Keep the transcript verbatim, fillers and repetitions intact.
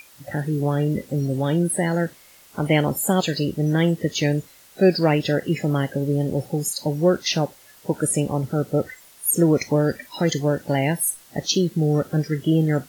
Cathie Wine in the Wine Cellar. And then on Saturday, the ninth of June, food writer Aoife McElwain will host a workshop focusing on her book, Slow at Work, How to Work Less, Achieve More and Regain Your